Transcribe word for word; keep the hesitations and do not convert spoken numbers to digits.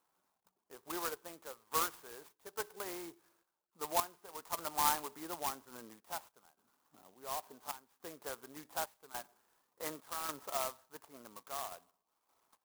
If we were to think of verses, typically the ones that would come to mind would be the ones in the New Testament. Uh, we oftentimes think of the New Testament in terms of the kingdom of God.